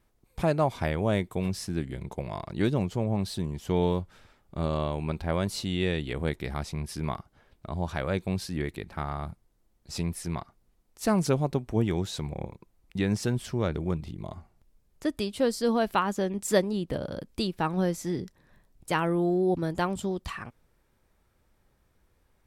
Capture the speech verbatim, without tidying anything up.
派到海外公司的员工啊，有一种状况是，你说，呃，我们台湾企业也会给他薪资嘛，然后海外公司也会给他薪资嘛，这样子的话都不会有什么延伸出来的问题吗？这的确是会发生争议的地方，会是假如我们当初谈